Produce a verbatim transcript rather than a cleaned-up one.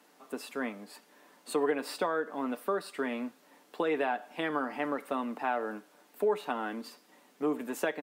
the strings. So we're going to start on the first string, play that hammer, hammer, thumb pattern four times, move to the second